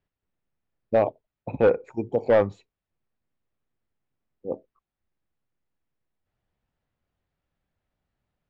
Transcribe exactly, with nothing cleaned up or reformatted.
لا. ستة خمسة.